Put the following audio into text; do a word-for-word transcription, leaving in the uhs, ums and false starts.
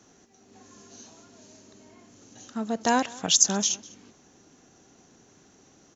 аватар форсаж